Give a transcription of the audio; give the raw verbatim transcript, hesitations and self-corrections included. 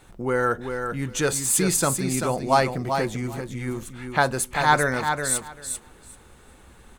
where where you just you see just something see you something don't like, you don't and because like you've, because you've you've, you've had this pattern, this pattern of, of